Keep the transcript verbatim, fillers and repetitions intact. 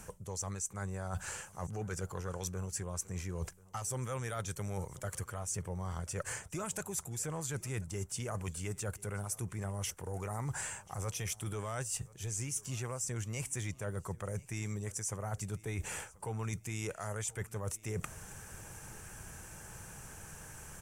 do zamestnania a vôbec akože rozbehnúť si vlastný život. A som veľmi rád, že tomu takto krásne pomáhate. Ty máš takú skúsenosť, že tie deti alebo dieťa, ktoré nastúpi na váš program a začne študovať, že zistí, že vlastne už nechce žiť tak ako predtým, nechce sa vrátiť do tej komunity a rešpektovať tie